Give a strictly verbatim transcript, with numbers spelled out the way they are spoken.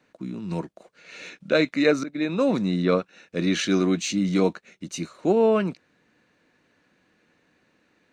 норку. «Дай-ка я загляну в нее», — решил ручеек, и тихонько